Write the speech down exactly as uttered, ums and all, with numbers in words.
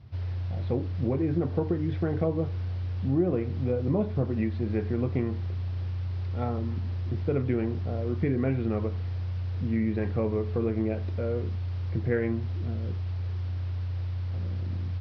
Uh, so what is an appropriate use for ANCOVA? Really, the, the most appropriate use is if you're looking, um, instead of doing uh, repeated measures of ANOVA, you use ANCOVA for looking at uh, comparing uh,